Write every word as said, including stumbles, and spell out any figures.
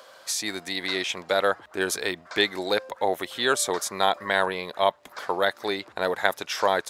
See the deviation better. There's a big lip over here, so it's not marrying up correctly, and I would have to try